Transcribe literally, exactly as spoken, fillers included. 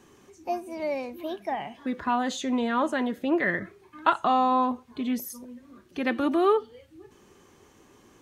This is a finger. We polished your nails on your finger. Uh-oh. Did you get a boo-boo?